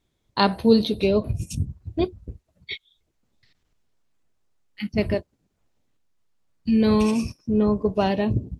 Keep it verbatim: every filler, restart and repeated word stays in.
आप भूल चुके हो। अच्छा कर। नो। नो गुब्बारा।